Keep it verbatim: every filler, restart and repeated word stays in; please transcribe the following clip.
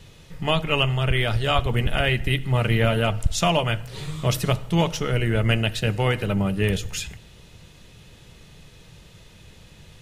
Magdalan Maria, Jaakobin äiti Maria ja Salome ostivat tuoksuöljyä mennäkseen voitelemaan Jeesuksen.